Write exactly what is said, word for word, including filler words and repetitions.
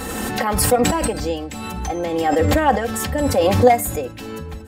comes from packaging, and many other products contain plastic.